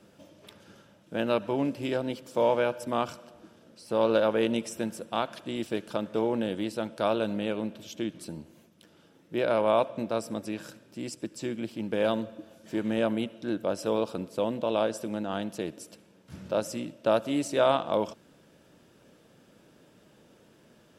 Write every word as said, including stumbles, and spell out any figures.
Wenn der Bund hier nicht vorwärts macht, soll er wenigstens aktive Kantone wie Sankt Gallen mehr unterstützen. Wir erwarten, dass man sich diesbezüglich in Bern für mehr Mittel bei solchen Sonderleistungen einsetzt, da, sie, da dies ja auch